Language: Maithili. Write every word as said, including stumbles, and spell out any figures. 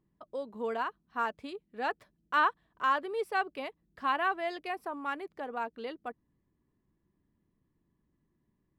ओ घोड़ा, हाथी, रथ आ आदमीसबकेँ खारा भेलकेँ सम्मानित करबाक लेल पठाओल गेल।